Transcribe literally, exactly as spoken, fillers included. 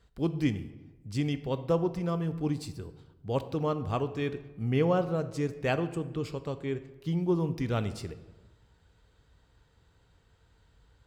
পদ্মিনী, যিনি পদ্মাবতী নামেও পরিচিত, বর্তমান ভারতের মেওয়ার রাজ্যের তেরো চোদ্দ শতকের কিংবদন্তি রানী ছিলেন।